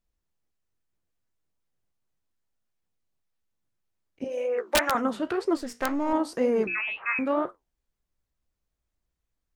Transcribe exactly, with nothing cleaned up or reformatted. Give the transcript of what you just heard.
Eh, bueno, nosotros nos estamos eh, mudando